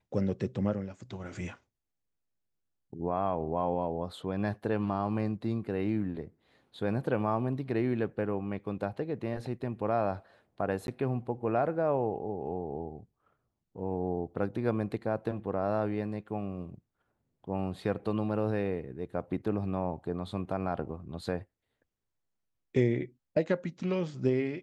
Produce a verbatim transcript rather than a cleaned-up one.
cuando te tomaron la fotografía. Wow, wow, wow, wow, suena extremadamente increíble. Suena extremadamente increíble, pero me contaste que tiene seis temporadas. ¿Parece que es un poco larga o, o- o- o prácticamente cada temporada viene con, con cierto número de, de capítulos no, que no son tan largos? No sé. Eh, hay capítulos de